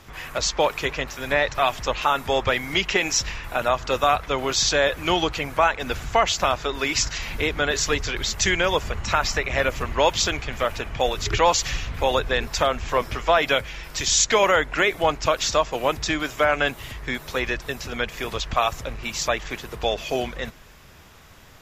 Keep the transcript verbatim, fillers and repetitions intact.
A spot kick into the net after handball by Meekins, and after that there was uh, no looking back in the first half at least. Eight minutes later it was two nil, a fantastic header from Robson converted Pollitt's cross. Pollitt then turned from provider to scorer. Great one touch stuff, a one two with Vernon, who played it into the midfielder's path and he side footed the ball home in